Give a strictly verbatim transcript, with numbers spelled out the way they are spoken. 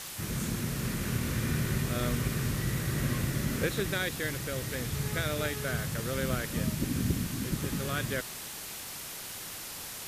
Um, this is nice here in the Philippines. It's kind of laid back. I really like it. It's, it's a lot different.